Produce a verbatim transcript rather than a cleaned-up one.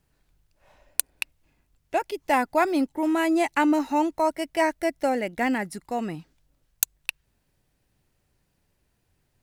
Dɔkita Kwame Nkrumah nye ame xɔŋkɔ kekeaketɔ le Ghana dukɔ me.